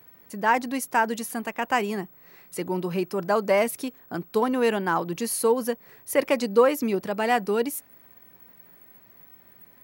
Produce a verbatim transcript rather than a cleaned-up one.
cidade do estado de Santa Catarina. Segundo o reitor da UDESC, Antônio Eronaldo de Souza, cerca de dois mil trabalhadores